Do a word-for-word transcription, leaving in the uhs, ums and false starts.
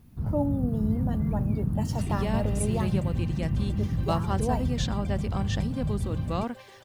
พรุ่งนี้มันวันหยุดราชการ دیگر زیر یه مدیریتی با فلسفه شهادت آن شهید بزرگوار